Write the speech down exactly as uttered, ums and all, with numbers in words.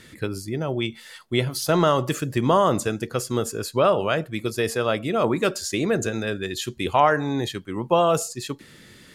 because, you know, we we have somehow different demands, and the customers as well, right? Because they say like, you know, we got to Siemens and it should be hardened, it should be robust, it should be